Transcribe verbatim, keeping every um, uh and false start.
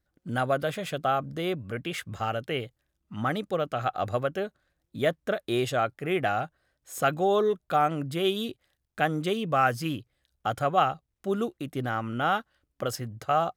नवदशशताब्दे ब्रिटिश्भारते मणिपुरतः अभवत्, यत्र एषा क्रीडा सगोल् काङ्गजेइ कञ्जैबाज़ी, अथवा पुलु इति नाम्ना प्रसिद्धा अस्ति।